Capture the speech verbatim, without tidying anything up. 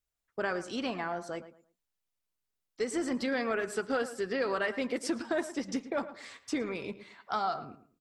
what I was eating, I was like, this isn't doing what it's supposed to do, what I think it's supposed to do to me. Um,